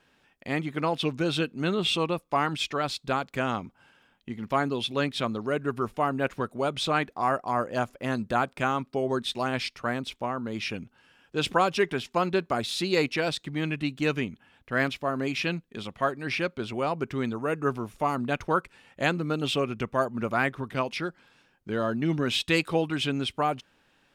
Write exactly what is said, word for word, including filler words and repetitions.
And you can also visit Minnesota Farm Stress dot com. You can find those links on the Red River Farm Network website, r r f n dot com forward slash transformation. This project is funded by C H S Community Giving. Transformation is a partnership as well between the Red River Farm Network and the Minnesota Department of Agriculture. There are numerous stakeholders in this project.